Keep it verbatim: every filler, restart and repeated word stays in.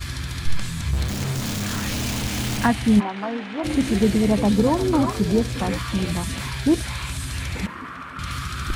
Афина, мои девки тебе говорят огромное тебе спасибо.